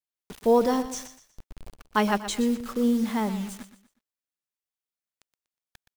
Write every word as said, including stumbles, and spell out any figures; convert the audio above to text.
For that, I have two clean hands.